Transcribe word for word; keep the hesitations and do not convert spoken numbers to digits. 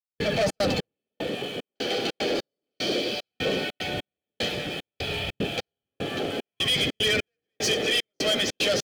Двигатели эр тридцать три мы с вами сейчас